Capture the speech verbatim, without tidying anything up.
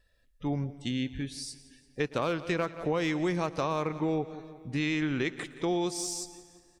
Tumptibus et altera quae vehat argo delectos